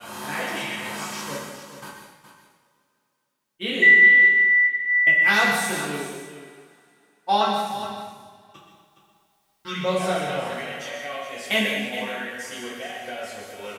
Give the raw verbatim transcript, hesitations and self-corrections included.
It is an absolute on both sides of the ball. And, and, and see what that does with the